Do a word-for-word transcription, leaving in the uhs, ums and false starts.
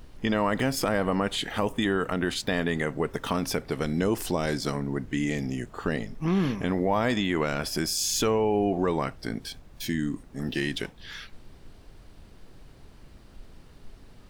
You know, I guess I have a much healthier understanding of what the concept of a no-fly zone would be in Ukraine mm. and why the U S is so reluctant to engage it.